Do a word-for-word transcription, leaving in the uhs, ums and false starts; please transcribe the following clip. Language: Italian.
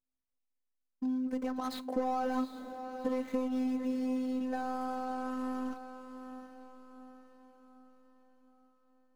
Vediamo a scuola, preferivi la